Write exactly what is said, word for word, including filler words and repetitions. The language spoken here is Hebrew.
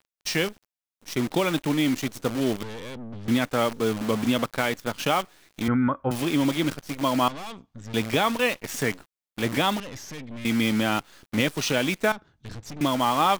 חושב שעם כל הנתונים שהצטברו בבנייה בקיץ ועכשיו, אם הם מגיעים לחצי גמר מערב, זה לגמרי הישג. לגמרי הישג מאיפה שעלית לחצי גמר מערב,